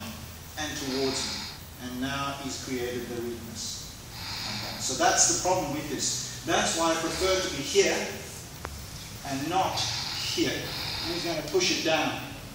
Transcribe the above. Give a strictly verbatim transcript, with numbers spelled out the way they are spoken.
and towards me. And now he's created the weakness. Okay. So that's the problem with this. That's why I prefer to be here and not here. And he's going to push it down.